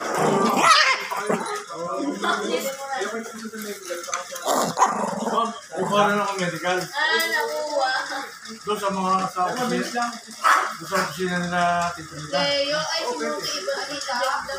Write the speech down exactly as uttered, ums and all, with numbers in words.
Kuha na ako medical. Ah, nakuha. Doon sa mga sa opisina. Doon sa opisina nila. Leo, ay sinuti.